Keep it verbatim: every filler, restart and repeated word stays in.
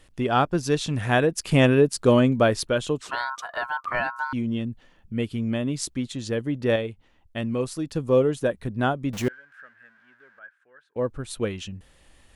The opposition had its candidates going by special train to every part of the Union, making many speeches every day, and mostly to voters that could not be driven from him either by force or persuasion.